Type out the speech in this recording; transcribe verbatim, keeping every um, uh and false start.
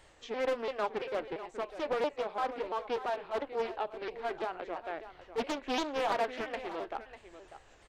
शहरों में नौकरी करते हैं। सबसे बड़े त्योहार के मौके पर हर कोई अपने घर जाना चाहता है, लेकिन ट्रेन में आरक्षण नहीं मिलता।